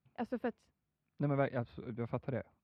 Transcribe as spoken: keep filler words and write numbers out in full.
Alltså för att... Nej men jag, jag fattar det.